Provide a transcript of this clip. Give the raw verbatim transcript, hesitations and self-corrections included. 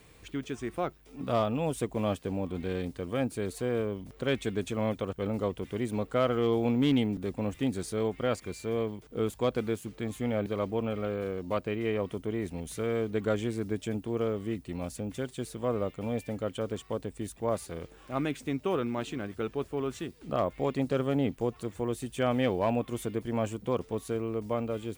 Știu ce să-i fac? Da, nu se cunoaște modul de intervenție, se trece de cele mai multe ori pe lângă autoturism, măcar un minim de cunoștințe, să oprească, să scoate de sub tensiune de la bornele bateriei autoturismul, să degajeze de centură victima, să încerce să vadă dacă nu este încarcerată și poate fi scoasă. Am extintor în mașină, adică îl pot folosi? Da, pot interveni, pot folosi ce am eu, am o trusă de prim ajutor, pot să-l bandajez